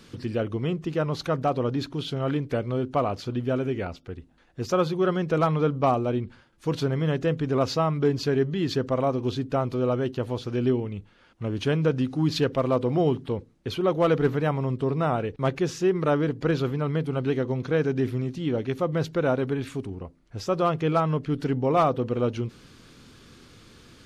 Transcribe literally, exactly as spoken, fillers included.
tutti gli argomenti che hanno scaldato la discussione all'interno del palazzo di Viale De Gasperi. È stato sicuramente l'anno del Ballarin, forse nemmeno ai tempi della Sambe in Serie B si è parlato così tanto della vecchia Fossa dei Leoni, una vicenda di cui si è parlato molto e sulla quale preferiamo non tornare, ma che sembra aver preso finalmente una piega concreta e definitiva che fa ben sperare per il futuro. È stato anche l'anno più tribolato per la giunta